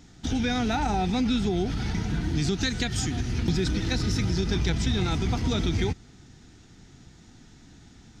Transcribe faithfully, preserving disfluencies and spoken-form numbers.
Trouvé un là à vingt-deux euros, les hôtels capsules. Je vous expliquerai ce que c'est que des hôtels capsules, il y en a un peu partout à Tokyo.